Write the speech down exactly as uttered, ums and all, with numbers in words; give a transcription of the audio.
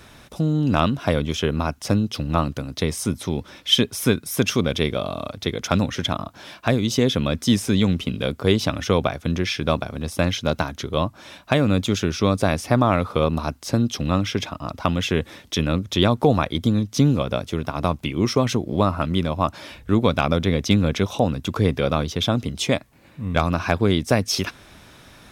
通南还有就是马村、重昂等这四处是四四处的这个这个传统市场，还有一些什么祭祀用品的可以享受百分之十到百分之三十的打折。还有呢，就是说在塞马尔和马村、重昂市场啊，他们是只能只要购买一定金额的，就是达到，比如说是五万韩币的话，如果达到这个金额之后呢，就可以得到一些商品券，然后呢还会在其他